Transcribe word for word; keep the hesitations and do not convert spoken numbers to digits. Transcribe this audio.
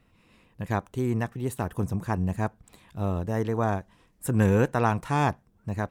นะครับที่นักวิทยาศาสตร์คนสำคัญนะครับเอ่อได้เรียกว่าเสนอตารางธาตุนะครับ